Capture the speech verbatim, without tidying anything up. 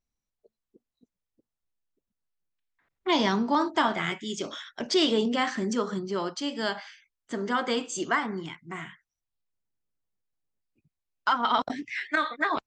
太阳光到达地球，呃，这个应该很久很久，这个怎么着得几万年吧？哦哦，那那我